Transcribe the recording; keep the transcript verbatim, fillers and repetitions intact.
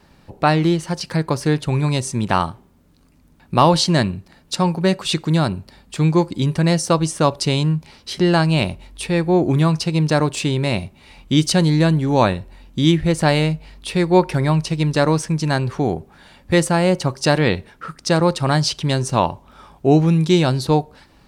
빨리 사직할 것을 종용했습니다. 마오 씨는 천구백구십구 년 중국 인터넷 서비스 업체인 신랑의 최고 운영 책임자로 취임해 이천일 년 유월 이 회사의 최고 경영 책임자로 승진한 후 회사의 적자를 흑자로 전환시키면서 오 분기 연속